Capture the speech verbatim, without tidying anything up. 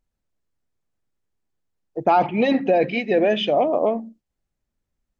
اتعكننت اكيد يا باشا، اه اه.